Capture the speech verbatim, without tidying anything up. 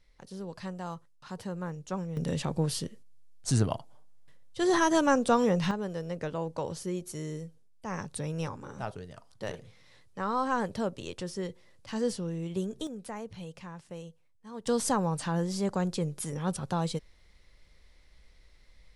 就是我看到哈特曼庄园的小故事。是什么？就是哈特曼庄园他们的那个 logo 是一只大嘴鸟嘛，大嘴鸟 对, 对，然后它很特别，就是它是属于林荫栽培咖啡，然后就上网查了这些关键字，然后找到一些